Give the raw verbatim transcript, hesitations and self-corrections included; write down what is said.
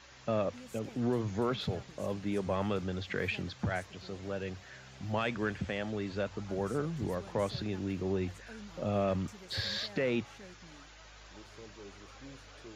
uh, a reversal of the Obama administration's practice of letting migrant families at the border who are crossing illegally um, stay